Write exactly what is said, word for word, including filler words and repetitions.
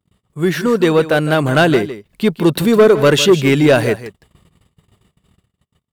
विष्णू देवतांना म्हणाले की पृथ्वीवर वर्षे गेली आहेत.